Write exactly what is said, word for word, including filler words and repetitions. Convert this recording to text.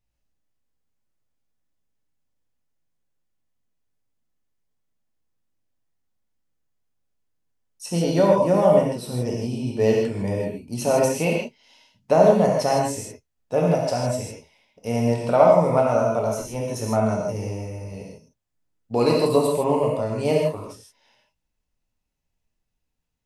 Sí, yo, yo normalmente soy de ir y ver primero. Y, y ¿sabes qué? Dale una chance, dale una chance. En el trabajo me van a dar para la siguiente semana eh, boletos dos por uno para el miércoles.